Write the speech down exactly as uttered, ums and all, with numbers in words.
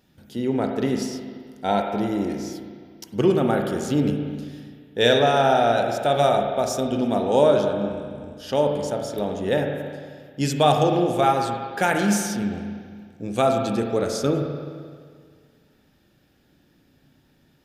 que uma atriz, a atriz Bruna Marquezine, ela estava passando numa loja, num shopping, sabe-se lá onde é, e esbarrou num vaso caríssimo, um vaso de decoração,